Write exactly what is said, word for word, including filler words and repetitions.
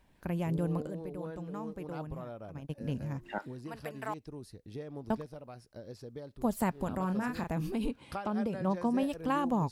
จักรยานยนต์บังเอิญไปโดนตรงน่องไปโดนสมัยเด็กๆค่ะมันเป็นร้อนปวดแสบปวดร้อนมากค่ะแต่ไม่ตอนเด็กเนาะก็ไม่กล้าบอก